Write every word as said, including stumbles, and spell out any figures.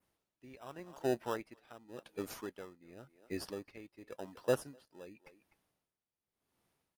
The unincorporated hamlet of Fredonia is located on Pleasant Lake.